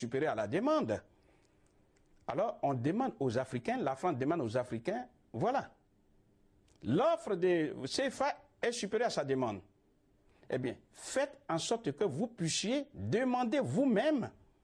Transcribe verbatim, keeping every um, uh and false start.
supérieur à la demande. Alors, on demande aux Africains, la France demande aux Africains, voilà, l'offre de C F A est supérieure à sa demande. Eh bien, faites en sorte que vous puissiez demander vous-même